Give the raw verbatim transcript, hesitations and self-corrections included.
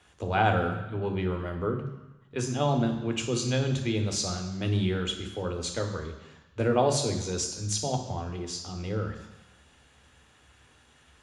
The latter, it will be remembered, is an element which was known to be in the sun many years before the discovery, that it also exists in small quantities on the Earth.